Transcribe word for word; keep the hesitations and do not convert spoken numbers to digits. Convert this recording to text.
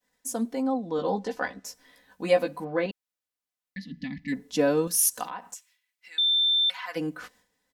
something a little different. We have a great with Doctor Joe Scott, who had inc-